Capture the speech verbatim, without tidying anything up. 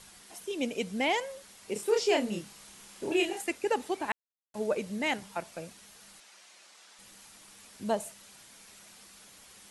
تحسيه من ادمان السوشيال ميديا. تقولي لنفسك كده بصوت عالي هو ادمان حرفيا. بس